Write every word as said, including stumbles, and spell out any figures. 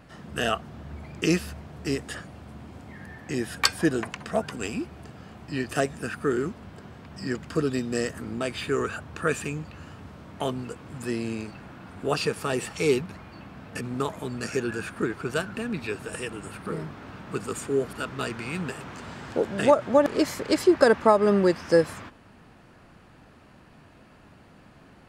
Now, if it is fitted properly, you take the screw, you put it in there and make sure it's pressing on the washer face head and not on the head of the screw, because that damages the head of the screw yeah. with the force that may be in there. Well, what, what if, if you've got a problem with the